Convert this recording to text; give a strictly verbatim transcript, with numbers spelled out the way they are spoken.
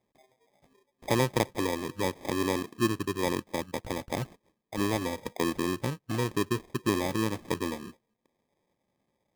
Konon lalu yang kalian individualitas kata-kata adalah masa conjunta menjadi stimulari resonan.